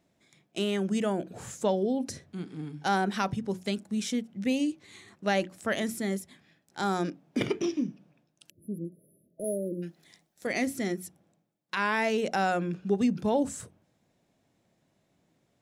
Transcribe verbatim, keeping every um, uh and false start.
and we don't fold um, how people think we should be. Like, for instance, um, um, for instance, I um, well, we both